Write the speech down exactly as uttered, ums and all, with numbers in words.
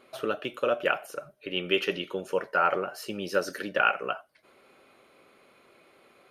sulla piccola piazza, ed invece di confortarla si mise a sgridarla.